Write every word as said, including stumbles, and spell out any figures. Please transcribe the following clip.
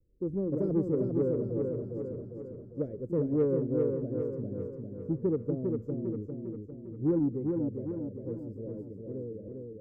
There's no it's obviously a world. Right, that's a world, world class team. He could have gone really big, really big places like in Italy.